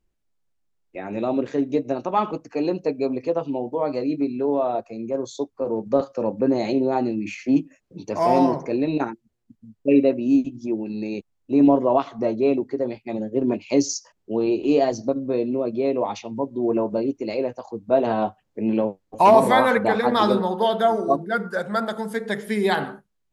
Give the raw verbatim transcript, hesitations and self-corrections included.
يعني الامر خير جدا. طبعا كنت كلمتك قبل كده في موضوع قريب اللي هو كان جاله السكر والضغط، ربنا يعينه يعني ويشفيه، انت فاهم. اه. واتكلمنا عن ازاي ده بيجي، وان ليه مره واحده جاله كده احنا من غير ما نحس، وايه اسباب ان هو جاله، عشان برضه لو بقيه العيله تاخد بالها ان لو في اه مره فعلا واحده اتكلمنا حد عن جاله. الموضوع ده، وبجد اتمنى اكون فدتك فيه يعني.